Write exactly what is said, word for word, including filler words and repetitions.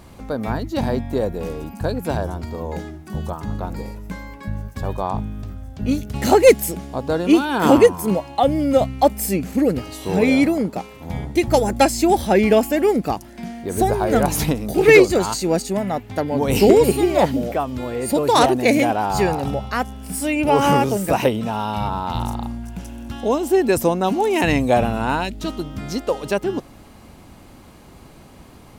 やっぱり毎日入ってやでいっかげつ入らんとおかんあかんでちゃうか。いっかげつ当たり前やん。いっかげつもあんな熱い風呂に入るんか、うん、てか私を入らせるんか。いや別に入らせへんけどな。これ以上シワシワなったらもうどうすんの。もうもう外歩けへんっちゅうねん。もう暑いわー。うるさいな。温泉ってそんなもんやねんからな。ちょっとじっとお茶でも